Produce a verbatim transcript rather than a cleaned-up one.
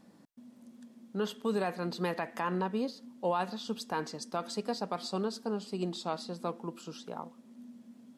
No es podrà transmetre cànnabis o altres substàncies tòxiques a persones que no siguin sòcies del club social.